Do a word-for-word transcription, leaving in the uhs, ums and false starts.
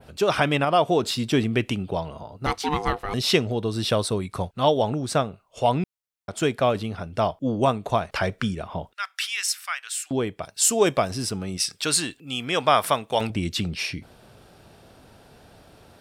就还没拿到货期就已经被订光了哦。那基本上反正现货都是销售一空，然后网络上黄最高已经喊到五万块台币了齁。那 P S 五 的数位版，数位版是什么意思？就是你没有办法放光碟进去。